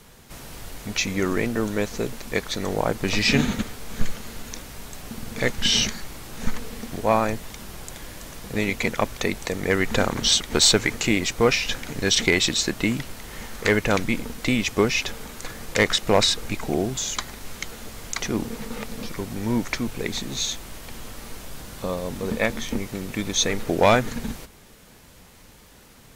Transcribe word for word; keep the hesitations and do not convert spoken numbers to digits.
into your render method, X and Y position, X, Y, and then you can update them every time a specific key is pushed. In this case it's the D. Every time B, D is pushed, X plus equals two. So it'll move two places uh, by the X, and you can do the same for Y.